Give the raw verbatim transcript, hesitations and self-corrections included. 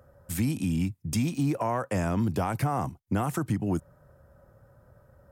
V E D E R M dot com. Not for people with